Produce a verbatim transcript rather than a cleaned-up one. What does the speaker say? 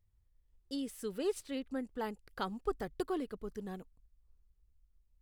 ఈ sewage treatment plant కంపు తట్టుకోలేకపోతున్నాను.